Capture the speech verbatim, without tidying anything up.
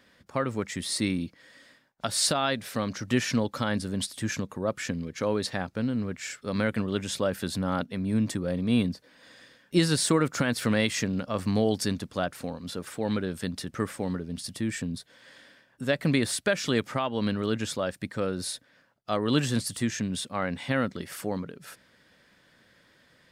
part of what you see, aside from traditional kinds of institutional corruption, which always happen and which American religious life is not immune to by any means, is a sort of transformation of molds into platforms, of formative into performative institutions. That can be especially a problem in religious life because uh, religious institutions are inherently formative.